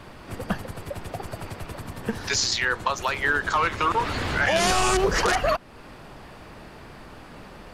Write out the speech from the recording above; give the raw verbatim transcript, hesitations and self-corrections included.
This is your Buzz Lightyear coming through. Oh!